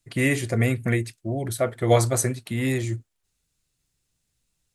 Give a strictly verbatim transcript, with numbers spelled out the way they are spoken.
Queijo também com leite puro, sabe? Que eu gosto bastante de queijo.